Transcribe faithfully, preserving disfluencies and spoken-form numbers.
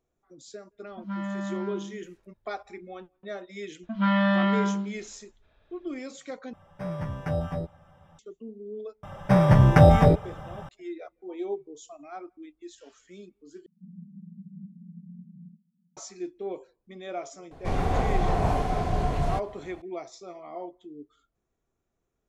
com centrão, com fisiologismo, com patrimonialismo, com a mesmice, tudo isso que a candidatura do Lula, do Lula, perdão, que apoiou o Bolsonaro do início ao fim, inclusive facilitou mineração interna, autorregulação, auto